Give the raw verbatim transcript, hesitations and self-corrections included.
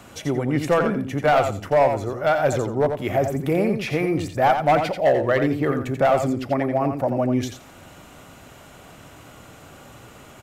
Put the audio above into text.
you, when you started in two thousand twelve as a, as a rookie, has the game changed that much already here in two thousand twenty-one from when you